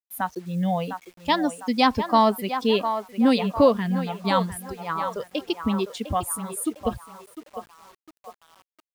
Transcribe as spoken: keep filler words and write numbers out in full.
di noi, che hanno studiato cose che noi ancora non abbiamo studiato e che quindi ci possono supportare